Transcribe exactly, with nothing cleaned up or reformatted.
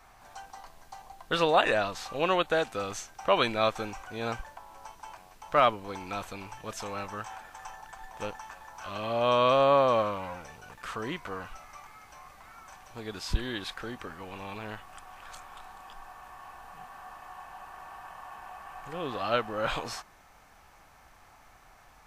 There's a lighthouse. I wonder what that does. Probably nothing, you know. Probably nothing whatsoever. But, oh, creeper. Look at a serious creeper going on here. Look at those eyebrows.